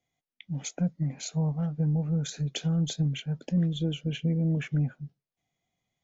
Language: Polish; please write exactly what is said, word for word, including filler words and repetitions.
"Ostatnie słowa wymówił syczącym szeptem i ze złośliwym uśmiechem."